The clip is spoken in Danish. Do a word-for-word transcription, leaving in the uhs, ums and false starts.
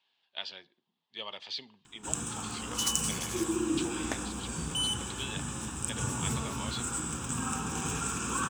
Altså, jeg var da for eksempel enormt forført, da jeg tog en institution, og det ved jeg, at der var andre, der også